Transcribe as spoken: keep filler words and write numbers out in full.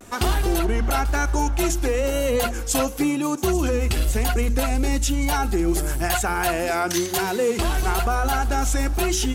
Ouro e prata conquistei, sou filho do rei, sempre temente a Deus, essa é a minha lei. Na balada sempre chique,